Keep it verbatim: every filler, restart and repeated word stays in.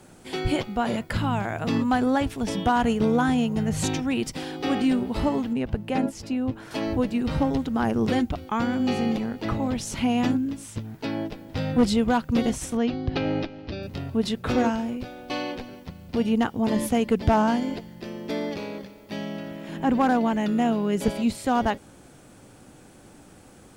Hit by a car, my lifeless body lying in the street. Would you hold me up against you? Would you hold my limp arms in your coarse hands? Would you rock me to sleep? Would you cry? Would you not want to say goodbye? And what I want to know is if you saw that